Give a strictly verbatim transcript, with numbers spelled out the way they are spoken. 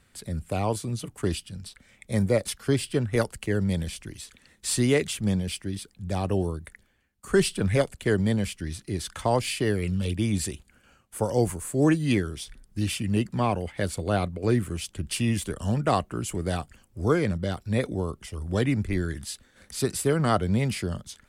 and thousands of Christians, and that's Christian Healthcare Ministries, c h ministries dot org. Christian Healthcare Ministries is cost-sharing made easy. For over forty years, this unique model has allowed believers to choose their own doctors without worrying about networks or waiting periods. Since they're not an insurance,